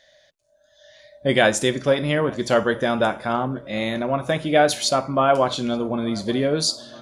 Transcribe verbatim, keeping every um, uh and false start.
Hey guys, David Clayton here with Guitar Breakdown dot com, and I want to thank you guys for stopping by watching another one of these videos.